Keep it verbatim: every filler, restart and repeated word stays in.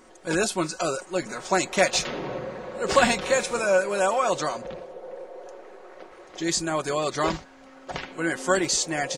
And this one's, oh, look, they're playing catch. They're playing catch with a with an oil drum. Jason now with the oil drum. Wait a minute, Freddy's snatching.